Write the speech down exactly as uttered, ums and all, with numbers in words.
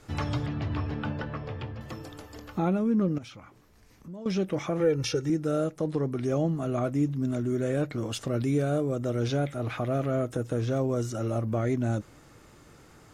عناوين النشرة: موجة حر شديدة تضرب اليوم العديد من الولايات الأسترالية ودرجات الحرارة تتجاوز الأربعين.